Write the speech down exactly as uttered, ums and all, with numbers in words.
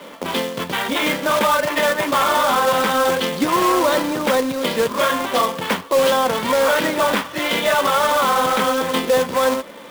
He's no ordinary man. You and you and you should run, come. Oh Lord of mercy, come see a man. There's one